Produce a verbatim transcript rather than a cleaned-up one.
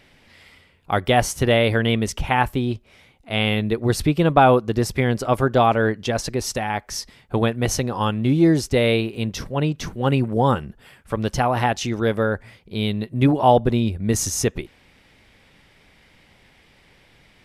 Our guest today, her name is Kathy, and we're speaking about the disappearance of her daughter, Jessica Stacks, who went missing on New Year's Day in twenty twenty-one from the Tallahatchie River in New Albany, Mississippi.